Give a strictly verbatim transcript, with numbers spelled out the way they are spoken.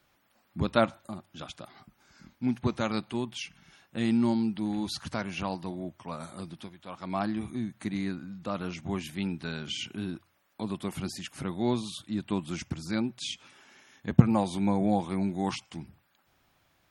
Boa tarde. Ah, já está. Muito boa tarde a todos. Em nome do secretário-geral da U C L A, doutor Vítor Ramalho, queria dar as boas-vindas ao doutor Francisco Fragoso e a todos os presentes. É para nós uma honra e um gosto